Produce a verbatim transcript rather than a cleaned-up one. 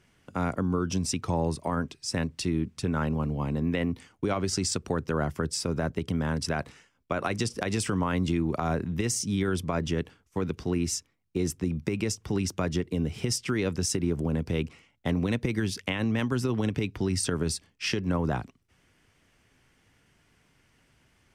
uh, emergency calls aren't sent to to nine one one. And then we obviously support their efforts so that they can manage that. But I just I just remind you, uh, this year's budget for the police is the biggest police budget in the history of the city of Winnipeg. And Winnipeggers and members of the Winnipeg Police Service should know that.